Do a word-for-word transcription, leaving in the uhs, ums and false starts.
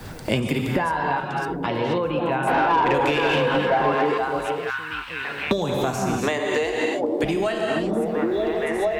encriptada, alegórica, pero que muy fácilmente, pero igual